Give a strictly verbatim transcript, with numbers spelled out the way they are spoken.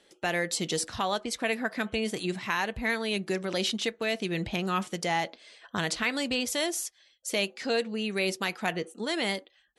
better to just call up these credit card companies that you've had apparently a good relationship with. You've been paying off the debt on a timely basis. Say, could we raise my credit limit